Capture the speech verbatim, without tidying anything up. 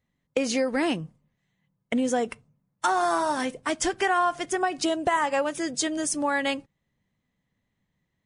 is your ring. And he's like, oh, I, I took it off. It's in my gym bag. I went to the gym this morning.